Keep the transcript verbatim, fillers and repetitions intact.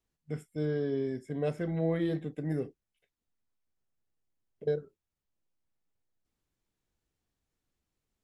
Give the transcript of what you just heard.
Este, se me hace muy entretenido. Pero